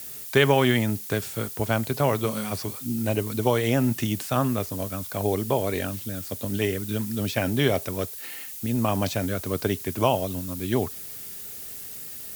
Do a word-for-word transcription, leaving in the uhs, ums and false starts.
Det var ju inte för, på femtiotalet, då, alltså, när det, det var ju en tidsanda som var ganska hållbar egentligen. Så att de levde, de, de kände ju att det var ett, min mamma kände ju att det var ett riktigt val hon hade gjort.